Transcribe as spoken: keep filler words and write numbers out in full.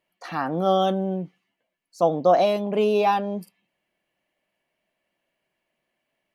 หาเงินส่งตัวเองเรียน